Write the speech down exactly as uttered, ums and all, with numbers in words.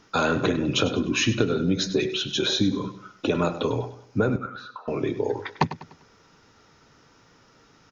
Ha anche annunciato l'uscita del mixtape successivo, chiamato Members Only Vol.